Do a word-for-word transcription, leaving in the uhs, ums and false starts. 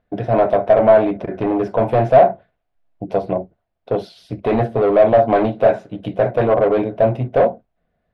empiezan a tratar mal y te tienen desconfianza, entonces no. Entonces, si tienes que doblar las manitas y quitarte lo rebelde tantito,